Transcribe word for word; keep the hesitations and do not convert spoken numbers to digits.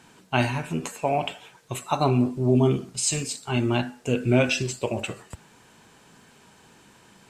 I haven't thought of other women since I met the merchant's daughter.